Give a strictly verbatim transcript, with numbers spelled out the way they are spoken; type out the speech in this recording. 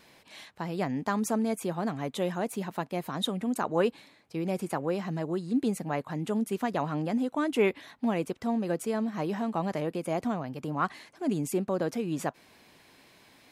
發起人擔心呢一次可能係最後一次合法嘅反送中集會。至於呢一次集會係咪會演變成為群眾自發遊行引起關注，咁我哋接通美國之音喺香港嘅特約記者湯慧雲嘅電話，通過連線報道七月二十。